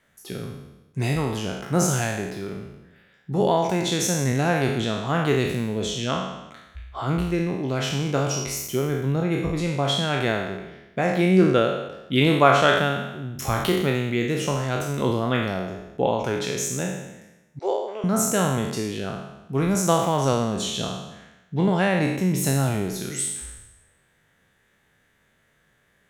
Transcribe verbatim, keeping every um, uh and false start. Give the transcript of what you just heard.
istiyorum? Ne olacak? Nasıl hayal ediyorum? Bu altı ay içerisinde neler yapacağım? Hangi hedefime ulaşacağım? Hangilerine ulaşmayı daha çok istiyorum ve bunları yapabileceğim başka neler geldi? Belki yeni yılda, yeni yıl başlarken fark etmediğim bir hedef şu an hayatımın odağına geldi bu altı ay içerisinde. Bu nasıl devam ettireceğim? Burayı nasıl daha fazla alan açacağım? Bunu hayal ettiğim bir senaryo yazıyoruz.